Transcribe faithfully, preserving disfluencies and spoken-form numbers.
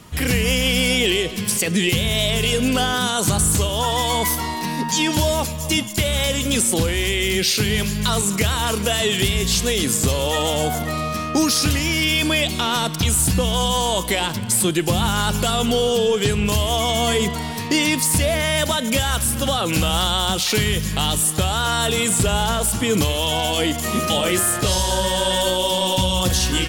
Крыли все двери на засов, и вот теперь не слышим Асгарда вечный зов. Ушли мы от истока, судьба тому виной, и все богатства наши остались за спиной. О, источник